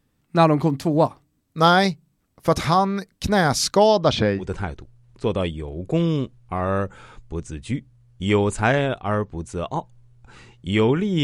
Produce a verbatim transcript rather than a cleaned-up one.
när de kom tvåa? Nej, för att han knäskadar sig. 的态度做到有功而不自居，有才而不自傲，有力